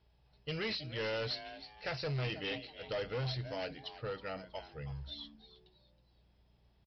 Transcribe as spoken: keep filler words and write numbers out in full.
In recent years, Katamavik diversified its program offerings.